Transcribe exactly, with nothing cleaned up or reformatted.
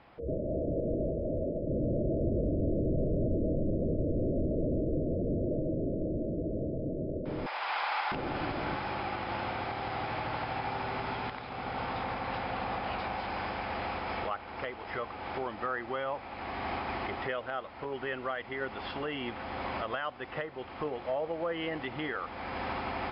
Like the cable truck performed very well. You can tell how it pulled in right here. The sleeve allowed the cable to pull all the way into here.